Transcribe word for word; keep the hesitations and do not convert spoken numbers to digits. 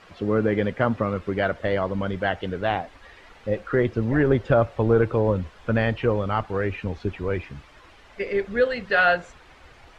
So where are they going to come from if we got to pay all the money back into that? It creates a really tough political and financial and operational situation. It really does.